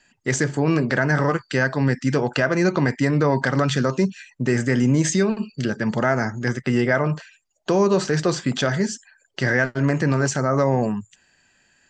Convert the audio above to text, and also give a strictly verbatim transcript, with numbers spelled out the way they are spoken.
Ese fue un gran error que ha cometido o que ha venido cometiendo Carlo Ancelotti desde el inicio de la temporada, desde que llegaron todos estos fichajes que realmente no les ha dado